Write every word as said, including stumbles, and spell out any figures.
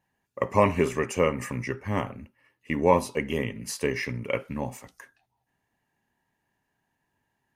Upon his return from Japan, he was again stationed at Norfolk.